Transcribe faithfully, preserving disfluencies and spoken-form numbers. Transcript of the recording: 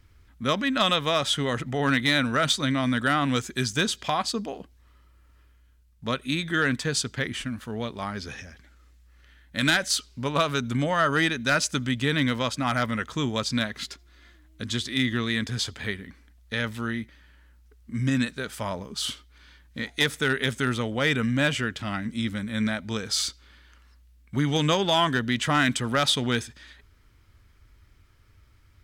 There'll be none of us who are born again wrestling on the ground with, is this possible? But eager anticipation for what lies ahead. And that's, beloved, the more I read it, that's the beginning of us not having a clue what's next. And just eagerly anticipating every minute that follows. If there, if there's a way to measure time even in that bliss, we will no longer be trying to wrestle with,